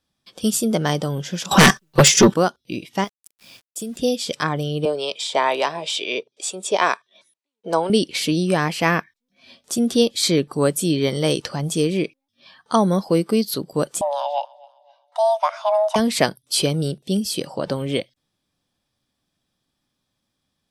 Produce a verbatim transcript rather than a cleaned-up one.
听心的脉动说说话，我是主播雨帆。今天是二零一六年十二月二十日，星期二，农历十一月二十二。今天是国际人类团结日，澳门回归祖国纪念日，第一个黑龙江省全民冰雪活动日。